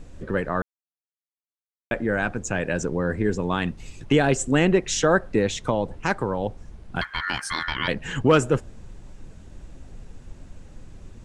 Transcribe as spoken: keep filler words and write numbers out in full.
great art. Your appetite, as it were. Here's a line. The Icelandic shark dish called hakkarl uh, was the